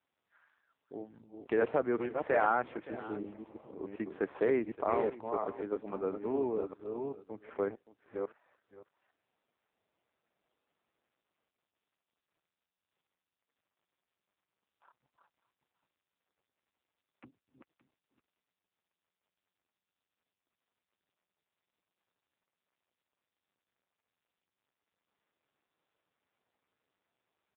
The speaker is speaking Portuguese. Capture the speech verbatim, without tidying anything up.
Queria saber o que você acha, o que, o que você fez e tal, se você fez alguma das duas, como que foi? Deu.